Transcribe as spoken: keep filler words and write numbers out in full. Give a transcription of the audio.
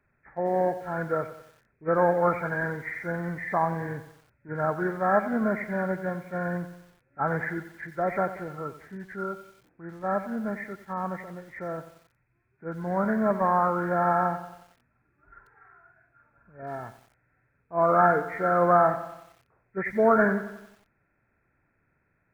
whole kind of little orphanage, sing-songy, you know, we love you, Miss Hannigan, saying, I mean, she, she does that to her teacher. We love you, Mister Thomas. I mean, so, good morning, Ilaria. Yeah. All right, so uh, this morning,